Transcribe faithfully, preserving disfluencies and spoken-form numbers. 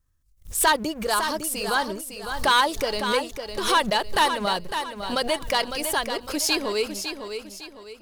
ਸਾਡੀ ਗ੍ਰਾਹਕ ਸੇਵਾ ਨੂੰ ਕਾਲ ਕਰਨ ਲਈ ਤੁਹਾਡਾ ਧੰਨਵਾਦ। ਮਦਦ ਕਰਕੇ ਸਾਨੂੰ ਖੁਸ਼ੀ ਹੋਵੇਗੀ।